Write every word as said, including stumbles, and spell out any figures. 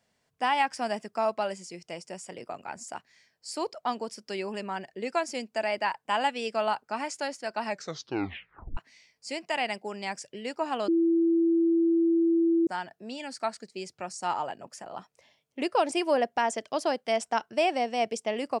Tämä jakso on tehty kaupallisessa yhteistyössä Lykon kanssa. Sut on kutsuttu juhlimaan Lykon synttäreitä tällä viikolla kahdestoista kahdeksastoista Synttäreiden kunniaksi Lyko haluaa miinus kaksikymmentäviisi prosenttia alennuksella. Lykon sivuille pääset osoitteesta double-u double-u double-u piste lyko